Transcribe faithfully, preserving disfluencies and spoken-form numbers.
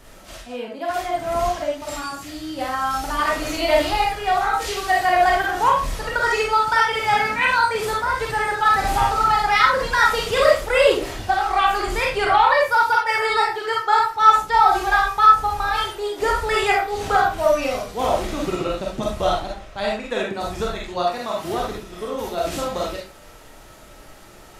Eh, tidak ada dong, ada informasi yang menarik di sini dari Henry yang langsung dibuka dari karya belakang Bob, tapi bakal jadi pelontar dari karya penalti semaju ke depan dan satu pemain realiminasi Killing Free bakal berhasil disecure oleh sosok Terry dan juga Bang Pascal di mana empat pemain tiga player tumbang for real. Wow, itu bener-bener cepet banget. Timing dari penalti zone dikeluarkan membuat itu dulu nggak bisa banget.